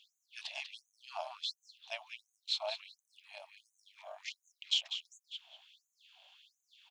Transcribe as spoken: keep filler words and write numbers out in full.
They were excited.